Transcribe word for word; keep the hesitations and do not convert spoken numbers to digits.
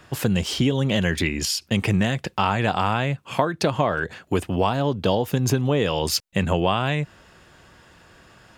in the healing energies and connect eye to eye, heart to heart with wild dolphins and whales in Hawaii,